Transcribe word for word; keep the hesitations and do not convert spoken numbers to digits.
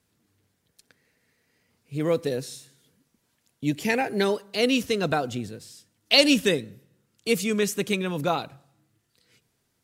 He wrote this: you cannot know anything about Jesus, anything, if you miss the kingdom of God.